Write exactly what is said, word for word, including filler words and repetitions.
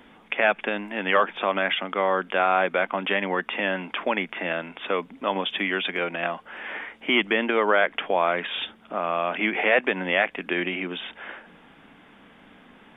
captain in the Arkansas National Guard, die back on January tenth, twenty ten, so almost two years ago now. He had been to Iraq twice. Uh, he had been in the active duty. He was